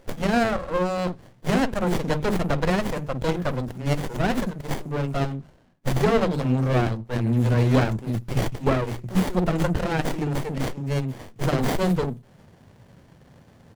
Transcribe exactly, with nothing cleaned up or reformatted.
Я, э, я, короче, готов одобрять это только вот вместе, знаете, если бы там сделал там мурал, прям невероятный, я его там закрасил на следующий день, да, создал